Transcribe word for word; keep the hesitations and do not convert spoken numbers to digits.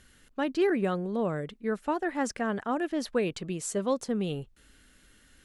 My dear young lord, your father has gone out of his way to be civil to me.